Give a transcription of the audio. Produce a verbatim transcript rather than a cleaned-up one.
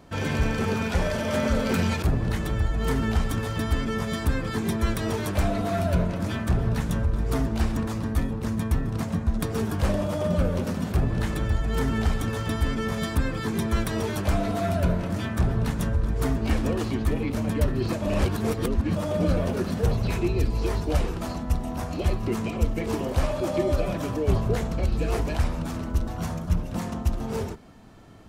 Could not have picked it around the two times and throws four touchdown back.